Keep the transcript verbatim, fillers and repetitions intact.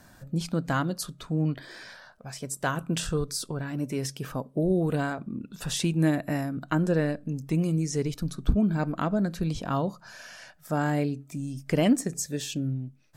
nicht nur damit zu tun, was jetzt Datenschutz oder eine D S G V O oder verschiedene äh, andere Dinge in diese Richtung zu tun haben, aber natürlich auch, weil die Grenze zwischen